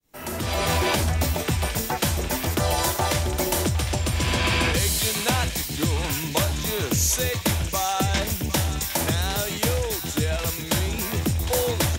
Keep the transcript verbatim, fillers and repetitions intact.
Say goodbye. Now you're telling me all the